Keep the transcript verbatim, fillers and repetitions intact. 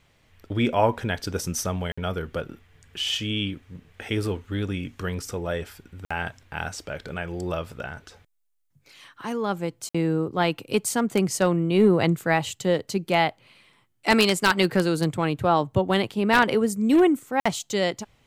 we all connect to this in some way or another, but she, Hazel, really brings to life that aspect, and I love that. I love it too. Like, it's something so new and fresh to to get. I mean, it's not new because it was in twenty twelve, but when it came out, it was new and fresh to, to